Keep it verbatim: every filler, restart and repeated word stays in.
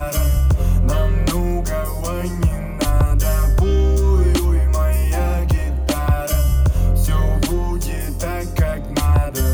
Нам многого не надо, буй, моя гитара, все будет так, как надо.